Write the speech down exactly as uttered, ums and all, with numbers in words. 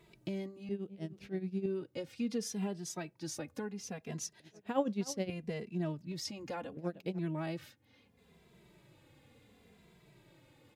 in you and through you. If you just had just like just like thirty seconds, how would you say that, you know, you've seen God at work in your life?